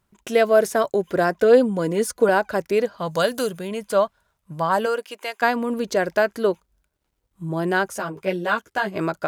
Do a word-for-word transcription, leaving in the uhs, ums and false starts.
इतल्या वर्सां उपरांतय मनीसकुळाखातीर हबल दुर्बिणीचो वालोर कितें काय म्हूण विचारतात लोक. मनाक सामकें लागता हें म्हाका.